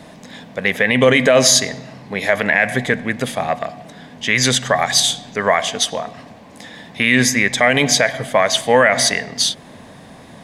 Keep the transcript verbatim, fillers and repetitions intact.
But if anybody does sin, we have an advocate with the Father, Jesus Christ, the righteous one. He is the atoning sacrifice for our sins,